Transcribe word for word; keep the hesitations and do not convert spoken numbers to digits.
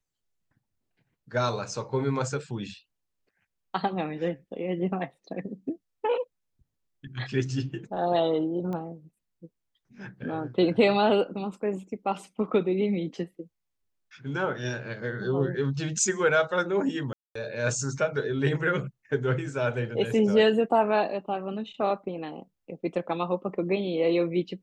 Gala, só come massa Fuji. Ah, não, gente, isso aí é demais pra mim. Não acredito. Ah, é demais. Não, tem, tem uma, umas coisas que passam um pouco do limite, assim. Não, é, é, eu, Uhum. eu tive que segurar para não rir, mas é, é assustador. Eu lembro, eu dou risada ainda da Esses história. dias eu tava, eu tava no shopping, né? Eu fui trocar uma roupa que eu ganhei. Aí eu vi, tipo,